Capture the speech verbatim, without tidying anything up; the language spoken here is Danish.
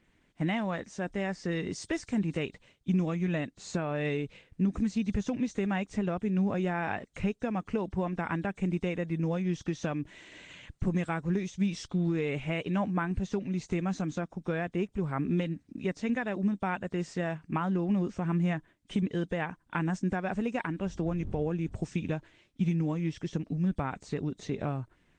Han er jo altså deres øh, spidskandidat i Nordjylland, så øh, nu kan man sige, at de personlige stemmer er ikke talt op endnu, og jeg kan ikke gøre mig klog på, om der er andre kandidater i det nordjyske, som på mirakuløs vis skulle øh, have enormt mange personlige stemmer, som så kunne gøre, at det ikke blev ham. Men jeg tænker da umiddelbart, at det ser meget lovende ud for ham her, Kim Edberg Andersen. Der er i hvert fald ikke andre store borgerlige profiler i det nordjyske, som umiddelbart ser ud til at